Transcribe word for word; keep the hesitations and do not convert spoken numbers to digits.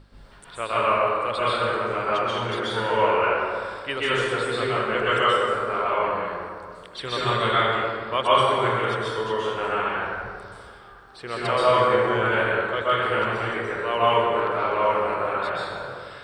Saadaan taas tähän sopimuksen puolelle. Kiitos tästä sisällöstä ja jokaisesta täällä on. Siunataan kaikki vastuuhenkilöskokouksen tänään. Siunataan sautin puheen kaikki nämä musiikit ja laulut, joita täällä on tänään.